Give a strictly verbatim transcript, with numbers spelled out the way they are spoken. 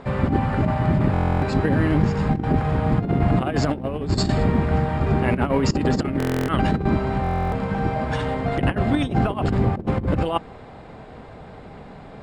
experienced highs and lows, and now we see the sun go down. And I really thought that the last